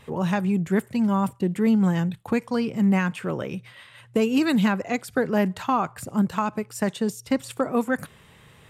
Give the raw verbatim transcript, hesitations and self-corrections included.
It will have you drifting off to dreamland quickly and naturally. They even have expert-led talks on topics such as tips for overcoming